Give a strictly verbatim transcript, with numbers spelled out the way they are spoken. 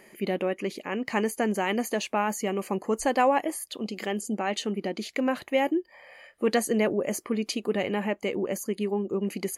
wieder deutlich an. Kann es dann sein, dass der Spaß ja nur von kurzer Dauer ist und die Grenzen bald schon wieder dicht gemacht werden? Wird das in der U S-Politik oder innerhalb der U S-Regierung irgendwie dis-